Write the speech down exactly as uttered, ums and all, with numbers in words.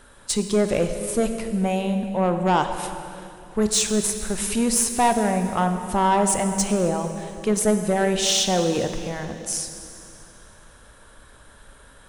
to give a thick mane or ruff, which with profuse feathering on thighs and tail gives a very showy appearance.